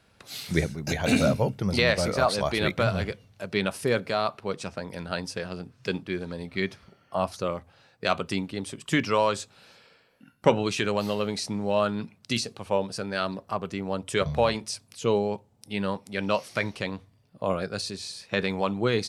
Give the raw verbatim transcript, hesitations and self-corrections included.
we we, we had a bit of optimism. Yes, about exactly. There'd been week, a bit, a, been a fair gap, which I think in hindsight hasn't didn't do them any good after the Aberdeen game. So it was two draws. Probably should have won the Livingston one. Decent performance in the Aberdeen one to a point. So you know you're not thinking, all right, this is heading one way.